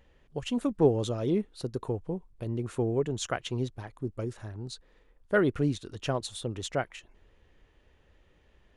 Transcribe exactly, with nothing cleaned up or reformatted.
"Watching for boars, are you?" said the corporal, bending forward and scratching his back with both hands, very pleased at the chance of some distraction.